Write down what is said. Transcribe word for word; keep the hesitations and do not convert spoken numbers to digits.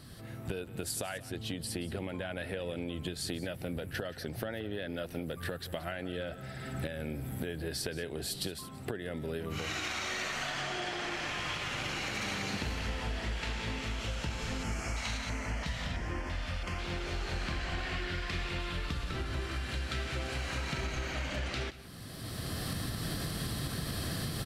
The, the sights that you'd see coming down a hill, and you just see nothing but trucks in front of you and nothing but trucks behind you, and they just said it was just pretty unbelievable.